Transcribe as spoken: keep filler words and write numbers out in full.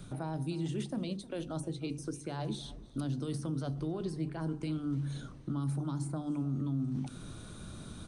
gravar vídeos justamente para as nossas redes sociais. Nós dois somos atores, o Ricardo tem um, uma formação num, num,